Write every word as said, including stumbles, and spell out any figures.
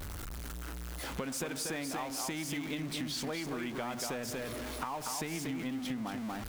But instead of saying, I'll save you into slavery, God said, I'll save you into my